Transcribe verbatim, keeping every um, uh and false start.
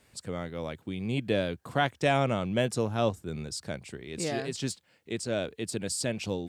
come out and go like, we need to crack down on mental health in this country. It's yeah. just, it's just it's a it's an essential